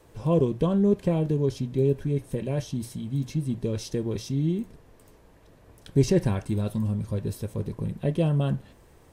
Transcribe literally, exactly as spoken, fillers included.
ها رو دانلود کرده باشید یا توی یک فلشی سی دی چیزی داشته باشید، به چه ترتیب از اونها میخواید استفاده کنید. اگر من